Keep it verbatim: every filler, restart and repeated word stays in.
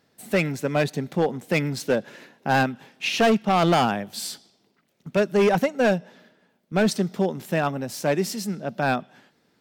things, the most important things that um, shape our lives. But the I think the most important thing I'm going to say, this isn't about